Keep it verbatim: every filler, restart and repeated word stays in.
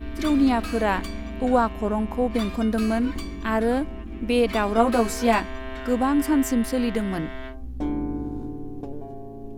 रौनियाफोरा औवा खरंखौ बेंखनदोंमोन आरो बे दावराव दावसिया गोबां सानसिम सोलिदोंमोन।